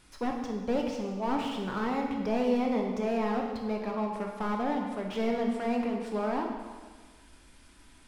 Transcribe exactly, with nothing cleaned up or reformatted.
Swept and baked and washed and ironed day in and day out to make a home for Father and for Jim and Frank and Flora.